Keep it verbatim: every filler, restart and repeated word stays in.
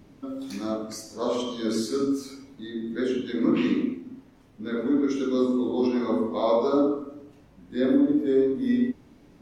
на страшния съд и вечните мъки, на които ще бъдат положени в ада демоните и